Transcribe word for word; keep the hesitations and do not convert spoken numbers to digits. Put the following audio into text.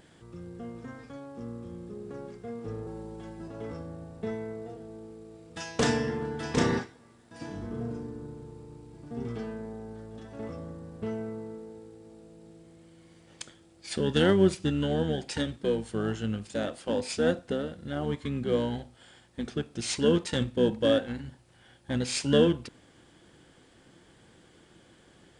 So there was the normal tempo version of that falsetta. Now we can go and click the slow tempo button and a slow